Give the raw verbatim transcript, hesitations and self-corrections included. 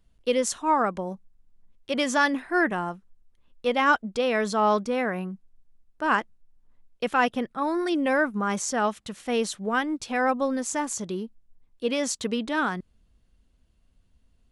It is horrible. It is unheard of. It outdares all daring. But if I can only nerve myself to face one terrible necessity, it is to be done.